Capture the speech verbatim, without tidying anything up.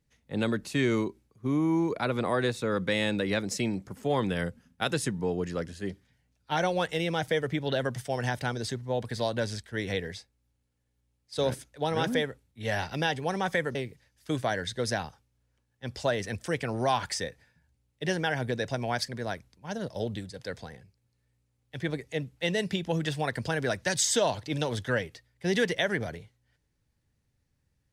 And number two, who out of an artist or a band that you haven't seen perform there at the Super Bowl would you like to see? I don't want any of my favorite people to ever perform at halftime of the Super Bowl because all it does is create haters. So right. if one of really? my favorite, yeah, imagine one of my favorite Foo Fighters goes out and plays and freaking rocks it. It doesn't matter how good they play. My wife's going to be like, why are those old dudes up there playing? And people, and, and then people who just want to complain and be like, that sucked, even though it was great. Because they do it to everybody.